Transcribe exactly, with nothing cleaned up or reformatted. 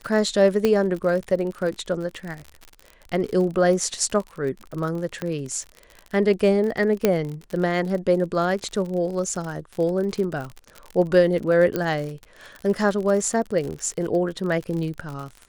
crashed over the undergrowth that encroached on the track, an ill-blazed stock root among the trees, and again and again the man had been obliged to haul aside fallen timber, or burn it where it lay, and cut away saplings in order to make a new path.